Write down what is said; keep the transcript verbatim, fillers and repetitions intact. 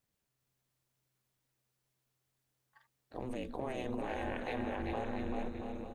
Công việc của em là em làm bên